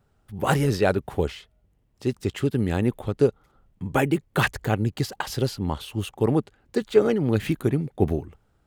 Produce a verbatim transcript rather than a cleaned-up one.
واریاہ زیادٕ خۄش ز ژےٚ چھُتھ میانہ کھۄتہٕ بڈِ کتھ کرنہٕ کس اثرس محسوس کوٚرمت تہٕ چٲنۍ معٲفی کٔرٕم قبول۔